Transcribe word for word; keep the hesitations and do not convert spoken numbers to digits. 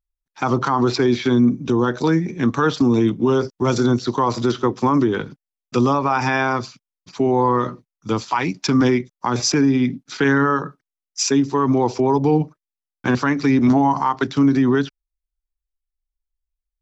have a conversation directly and personally with residents across the District of Columbia. The love I have for the fight to make our city fairer, safer, more affordable, and frankly, more opportunity rich